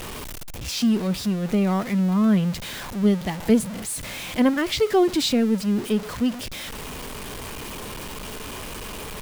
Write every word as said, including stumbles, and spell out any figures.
she or he or they are aligned with that business. And I'm actually going to share with you a quick